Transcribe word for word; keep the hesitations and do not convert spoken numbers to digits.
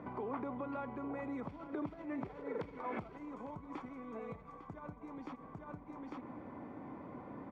cold blood मेरी hood mentality होगी seal चल की मशीन चल की मशीन